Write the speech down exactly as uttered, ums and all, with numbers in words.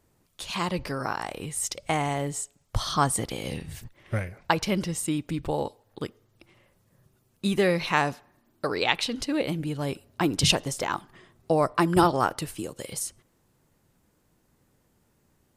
categorized as positive. Right. I tend to see people like either have a reaction to it and be like, I need to shut this down, or I'm not allowed to feel this.